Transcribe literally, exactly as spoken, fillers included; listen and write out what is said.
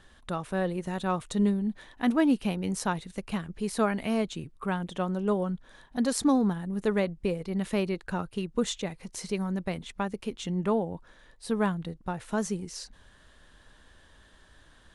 off early that afternoon, and when he came in sight of the camp he saw an air jeep grounded on the lawn, and a small man with a red beard in a faded khaki bush jacket sitting on the bench by the kitchen door, surrounded by fuzzies.